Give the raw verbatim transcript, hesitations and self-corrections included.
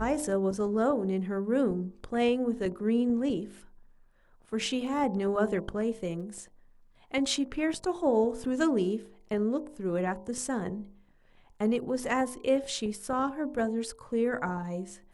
Liza was alone in her room playing with a green leaf, for she had no other playthings, and she pierced a hole through the leaf and looked through it at the sun, and it was as if she saw her brother's clear eyes